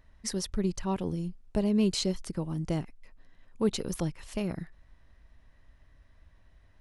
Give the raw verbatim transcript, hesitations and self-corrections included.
This was pretty toddly, but I made shift to go on deck, which it was like a fair.